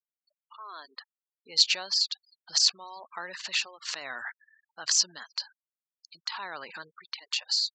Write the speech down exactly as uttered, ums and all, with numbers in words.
pond is just a small artificial affair of cement, entirely unpretentious.